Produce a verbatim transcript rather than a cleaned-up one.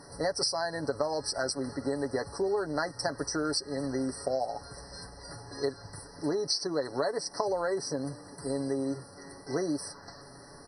Anthocyanin develops as we begin to get cooler night temperatures in the fall. It leads to a reddish coloration in the leaf